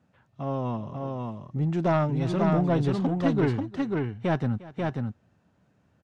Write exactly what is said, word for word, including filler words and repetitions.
어, 어, 민주당에서는 뭔가 이제 선택을 선택을 해야 되는 해야 되는